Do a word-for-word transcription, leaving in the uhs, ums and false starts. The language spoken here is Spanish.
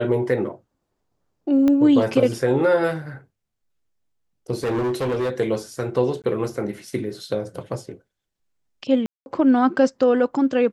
realmente no. Pues Uy, maestros qué... dicen, nah, entonces en un solo día te los hacen todos, pero no es tan difícil, eso, o sea, está fácil. Qué loco, no, acá es todo lo contrario.